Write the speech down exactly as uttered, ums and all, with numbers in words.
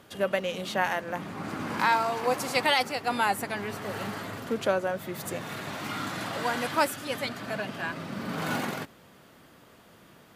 Ci gaba ne insha Allah. A wace shekara kika gama secondary school din? twenty fifteen. Wani course kike son ki karanta?